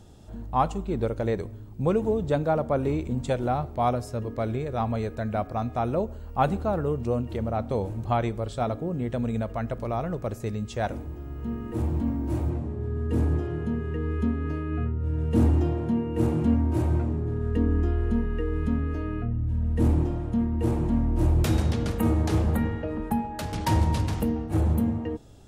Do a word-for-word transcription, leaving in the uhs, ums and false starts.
ఆచూకీ దొరకలేదు. ములుగు, జంగాలపల్లి, ఇంచర్ల, పాలసబపల్లి, రామయ్య తండా ప్రాంతాల్లో అధికారులు డ్రోన్ కెమెరాతో భారీ వర్షాలకు నీట మునిగిన పంట పొలాలను పరిశీలించారు.